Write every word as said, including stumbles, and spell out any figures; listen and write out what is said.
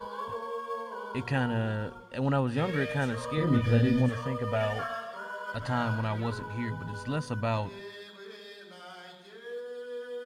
it kind of, and when I was younger, it kind of scared me because I didn't want to think about a time when I wasn't here. But it's less about